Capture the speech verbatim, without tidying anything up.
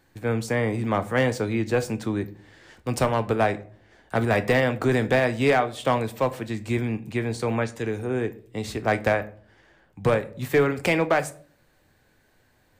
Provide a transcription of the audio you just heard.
You feel what I'm saying? He's my friend, so he adjusting to it. I'm talking about, but like, I be like, damn, good and bad. Yeah, I was strong as fuck for just giving giving so much to the hood and shit like that. But you feel what I'm, can't nobody